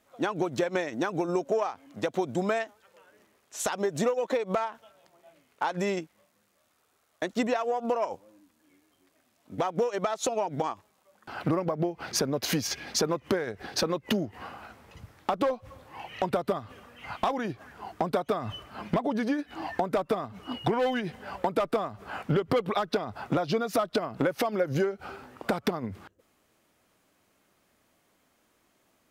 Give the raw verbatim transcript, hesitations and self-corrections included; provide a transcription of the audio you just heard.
nyango jeme nyango lokoa depo dume sa me dilo ke ba adi enkibi awo bro Gbagbo e ba son gbon. Laurent Gbagbo, c'est notre fils, c'est notre père, c'est notre tout. Ato, on t'attend. Aouri, on t'attend. Makou Didi, on t'attend. Goroui, on t'attend. Le peuple attend, la jeunesse attend, les femmes, les vieux t'attendent.